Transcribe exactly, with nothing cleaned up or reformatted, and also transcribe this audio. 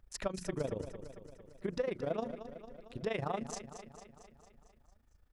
This comes to Gretel. Good day, Gretel. Good day, Hans.